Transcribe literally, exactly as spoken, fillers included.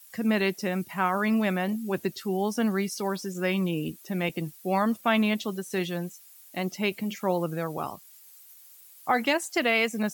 committed to empowering women with the tools and resources they need to make informed financial decisions and take control of their wealth. Our guest today is an